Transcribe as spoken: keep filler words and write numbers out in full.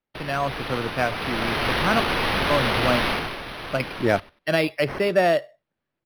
analysis over the past few weeks, but kind of going blank. Like, yeah. And I, I say that